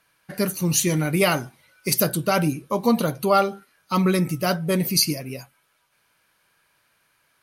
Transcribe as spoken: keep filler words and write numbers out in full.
de caràcter funcionarial, estatutari o contractual amb l'entitat beneficiària.